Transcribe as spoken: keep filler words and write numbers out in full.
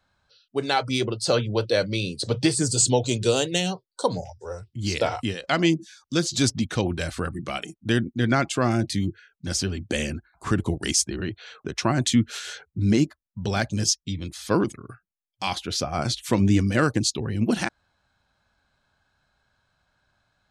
would not be able to tell you what that means. But this is the smoking gun now? Come on, bro. Yeah, Stop. yeah. I mean, let's just decode that for everybody. They're they're not trying to necessarily ban critical race theory. They're trying to make Blackness even further ostracized from the American story. And what happened?